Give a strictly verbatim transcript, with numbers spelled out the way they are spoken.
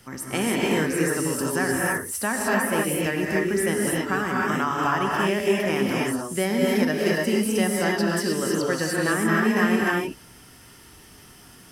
and irresistible dessert. Start by saving thirty-three percent with Prime on all body care and candles. Then get a fifteen step bunch of tulips for just nine ninety-nine.